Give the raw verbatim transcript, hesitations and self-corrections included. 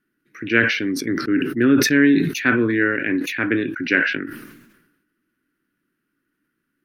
Projections include military, cavalier, and cabinet projection.